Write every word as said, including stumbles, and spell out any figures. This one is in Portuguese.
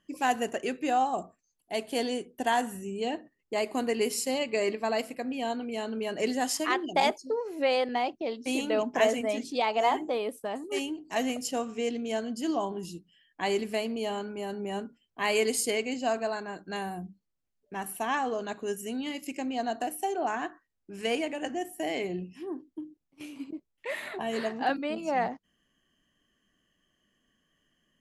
que fazia. E o pior é que ele trazia, e aí quando ele chega, ele vai lá e fica miando, miando, miando. Ele já chega Até miando. tu ver, né, que ele te Sim, deu um a presente gente, e agradeça. sim, a gente ouve ele miando de longe. Aí ele vem miando, miando, miando. Aí ele chega e joga lá na, na, na sala ou na cozinha e fica miando até, sei lá, ver e agradecer ele. Aí ele é muito bonitinho. Amiga,